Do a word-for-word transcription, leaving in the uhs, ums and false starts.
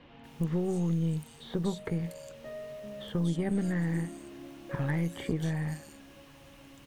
vůni, zvuky jsou jemné a léčivé.